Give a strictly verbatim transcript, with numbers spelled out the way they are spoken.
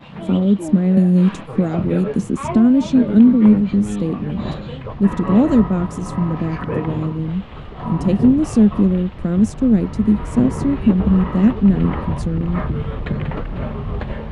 followed smilingly to corroborate this astonishing, unbelievable statement, lifted all their boxes from the back of the wagon, and taking the circular, promised to write to the Excelsior Company that night concerning the group.